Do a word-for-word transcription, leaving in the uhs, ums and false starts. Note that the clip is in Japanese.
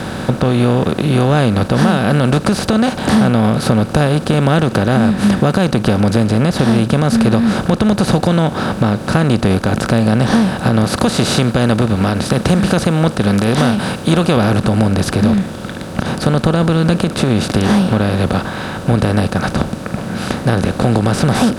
本当弱いのと、まあ、あのルックスとね、はい、あのその体型もあるから、うん、若い時はもう全然ねそれでいけますけど、もともとそこの、まあ、管理というか扱いがね、はい、あの少し心配な部分もあるんですね。天日傘も持ってるんで、まあ、色気はあると思うんですけど、うん、そのトラブルだけ注意してもらえれば問題ないかなと。なので今後ますます